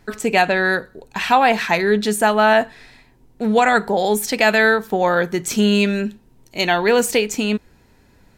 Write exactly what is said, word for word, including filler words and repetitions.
work together, how I hired Gisela, what our goals together for the team, in our real estate team.